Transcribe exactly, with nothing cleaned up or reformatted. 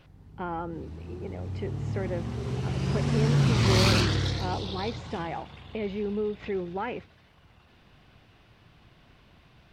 um, you know, to sort of put into your uh, lifestyle as you move through life.